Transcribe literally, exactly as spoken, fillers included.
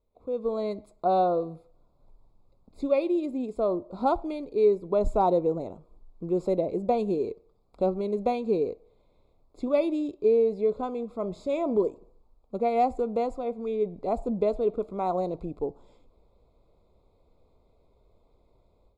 equivalent of two eighty is the, so Huffman is west side of Atlanta. I'm just say that. It's Bankhead. Huffman is Bankhead. two eighty is you're coming from Chamblee. Okay, that's the best way for me to, that's the best way to put for my Atlanta people.